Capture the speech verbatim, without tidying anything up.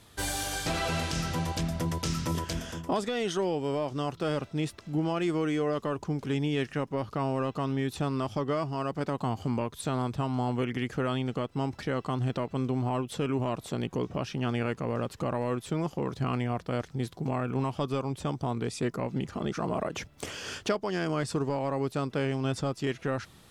Ազգային ժողովը վաղն արտահերթ նիստ գումարի, որի օրակարգում կլինի Երկրապահական օրական միության նախագահ, հանրապետական խմբակցության անդամ Մանվել Գրիգորյանի նկատմամբ քրեական հետապնդում հարուցելու հարցը Նիկոլ Փաշինյանի ղեկավարած կառավարությունը խորհրդարանի արտահերթ նիստ գումարելու նախաձեռնությամբ հանդես եկավ մի քանի ժամ առաջ։ Ճապոնիայում այսօր վաղ առավոտյան տեղի ունեցած երկրաշարժ